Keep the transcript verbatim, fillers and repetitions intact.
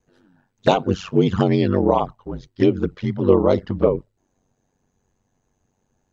That was sweet honey in the rock, was give the people the right to vote.